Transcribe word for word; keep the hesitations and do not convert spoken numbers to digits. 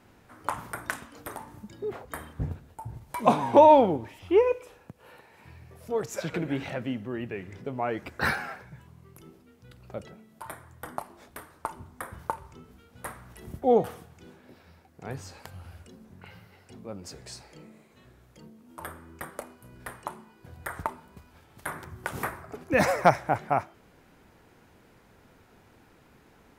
Oh, shit. Four it's just going to be heavy breathing, the mic. But, oh, nice. eleven six.